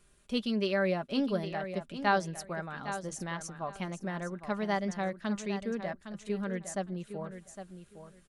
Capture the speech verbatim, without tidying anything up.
Taking the area of England at fifty thousand square miles, this massive volcanic matter would cover that entire country to a depth of two hundred seventy-four